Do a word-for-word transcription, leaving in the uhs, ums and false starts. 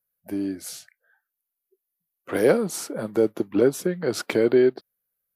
these prayers and that the blessing is carried